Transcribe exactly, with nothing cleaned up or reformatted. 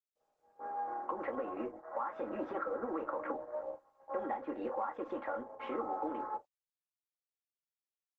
工程位于华县玉溪河入卫口处，东南距离华县县城十五公里。